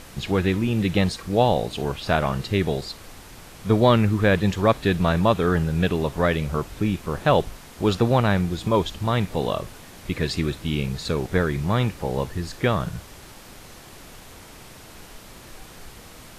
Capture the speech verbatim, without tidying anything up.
is where they leaned against walls or sat on tables. The one who had interrupted my mother in the middle of writing her plea for help was the one I was most mindful of, because he was being so very mindful of his gun.